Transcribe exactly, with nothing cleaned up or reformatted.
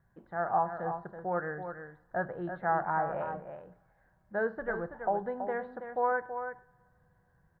are also supporters of H R I A. Those that are withholding their support